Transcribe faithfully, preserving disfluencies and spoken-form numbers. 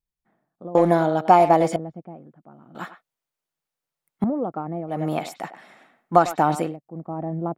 Lounaalla, päivällisellä sekä iltapalalla. Mullakaan ei ole miestä, vastaan sille, kun kaadan lapsen